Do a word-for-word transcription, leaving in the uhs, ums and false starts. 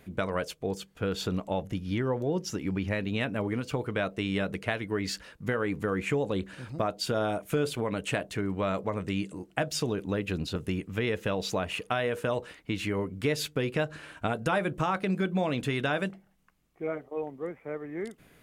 Ballarat Sports Person of the Year awards that you'll be handing out. Now, we're going to talk about the uh, the categories very, very shortly. Mm-hmm. But uh, first, I want to chat to uh, one of the absolute legends of the V F L slash A F L. He's your guest speaker, uh, David Parkin. Good morning to you, David. G'day, Paul and Bruce. How are you?